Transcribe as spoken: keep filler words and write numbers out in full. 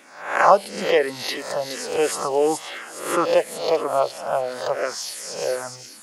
How did you get into tennis, first of all? So technically about uh, um,